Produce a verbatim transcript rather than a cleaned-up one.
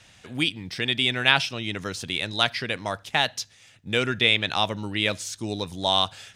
Wheaton, Trinity International University, and lectured at Marquette, Notre Dame, and Ave Maria School of Law.